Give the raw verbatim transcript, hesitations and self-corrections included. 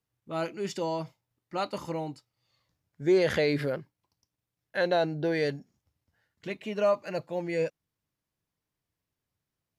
waar ik nu sta, plattegrond, weergeven. En dan doe je, klik je erop en dan kom je